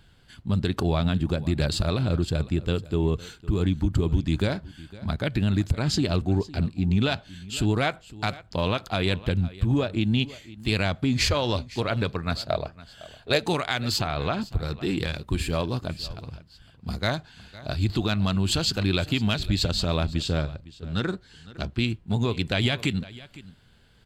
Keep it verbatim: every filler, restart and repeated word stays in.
Menteri Keuangan juga tidak salah, harus hati dua ribu dua puluh tiga. Maka dengan literasi Al-Quran inilah surat At-Tolak ayat dan dua ini terapi, insya Allah Quran tidak pernah salah. Lek Quran salah berarti ya Gusti Allah kan salah. Maka uh, hitungan manusia sekali lagi Mas bisa salah bisa benar, tapi monggo kita yakin